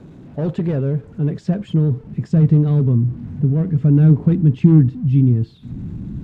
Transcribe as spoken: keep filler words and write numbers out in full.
Altogether, an exceptional, exciting album, the work of a now quite matured genius.